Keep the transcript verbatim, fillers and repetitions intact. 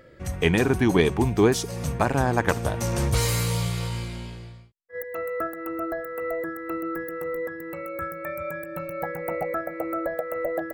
en r t v punto es barra a la carta.